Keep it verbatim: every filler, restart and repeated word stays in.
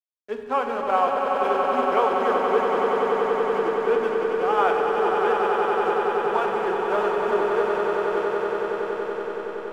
It's talking about that if we go, we are witnesses to the goodness of God, and we are witnesses to what He has done.